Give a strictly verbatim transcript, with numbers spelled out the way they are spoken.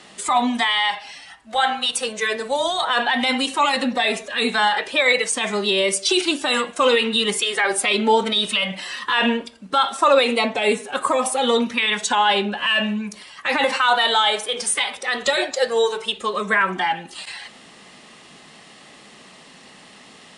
from their one meeting during the war, um, and then we follow them both over a period of several years, chiefly fo following Ulysses, I would say, more than Evelyn, um, but following them both across a long period of time, um, and kind of how their lives intersect and don't, and all the people around them.